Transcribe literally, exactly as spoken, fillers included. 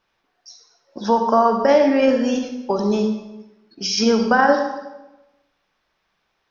Vos corbeilles lui rient au nez, Girbal.